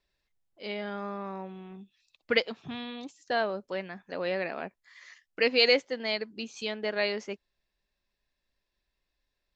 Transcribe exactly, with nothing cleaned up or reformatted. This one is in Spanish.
Eh, um, pre- mm, esta está buena, la voy a grabar. ¿Prefieres tener visión de rayos